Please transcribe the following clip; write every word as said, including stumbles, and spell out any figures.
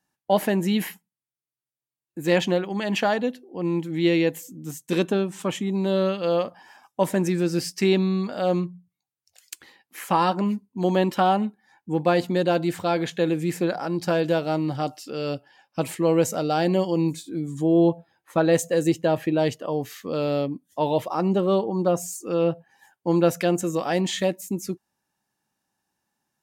offensiv sehr schnell umentscheidet und wir jetzt das dritte verschiedene äh, offensive System ähm, fahren momentan, wobei ich mir da die Frage stelle, wie viel Anteil daran hat, äh, hat Flores alleine und wo verlässt er sich da vielleicht auf, äh, auch auf andere, um das, äh, um das Ganze so einschätzen zu können.